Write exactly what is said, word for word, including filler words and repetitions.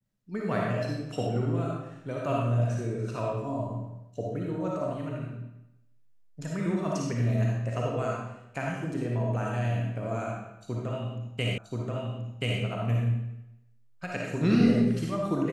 ไม่ไหวอะคือผมรู้ว่าแล้วตอนนั้นอะคือเขาก็ผมไม่รู้ว่าตอนนี้มันยังไม่รู้ความจริงเป็นยังไงนะแต่เขาบอกว่าการที่คุณจะเรียนมปลายได้เนี่ยแปลว่าคุณต้องเก่งระดับหนึ่งถ้าเกิดคุณอืมเรียนคิดว่าคุณ